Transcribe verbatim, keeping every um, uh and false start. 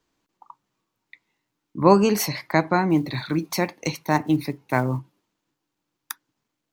Vogel se escapa mientras Richard está infectado.